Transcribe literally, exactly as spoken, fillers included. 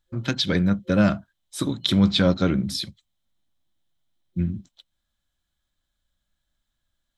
の立場になったら、すごく気持ちはわかるんですよ。うん。